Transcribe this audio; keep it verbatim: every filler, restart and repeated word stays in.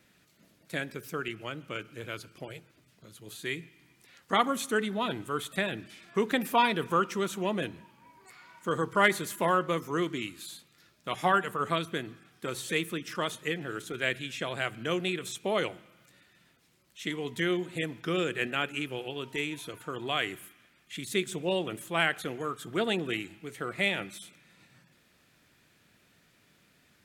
ten to thirty-one, but it has a point, as we'll see. Proverbs thirty-one, verse ten. Who can find a virtuous woman? For her price is far above rubies. The heart of her husband does safely trust in her, so that he shall have no need of spoil. She will do him good and not evil all the days of her life. She seeks wool and flax and works willingly with her hands.